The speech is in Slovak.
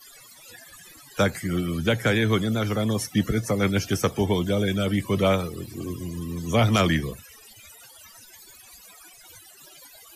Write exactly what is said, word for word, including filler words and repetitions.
tak vďaka jeho nenažranosti predsa len ešte sa pohol ďalej na východ a zahnali ho.